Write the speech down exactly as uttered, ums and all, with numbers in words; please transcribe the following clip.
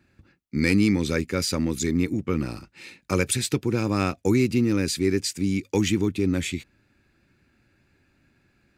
Není mozaika samozřejmě úplná, ale přesto podává ojedinělé svědectví o životě našich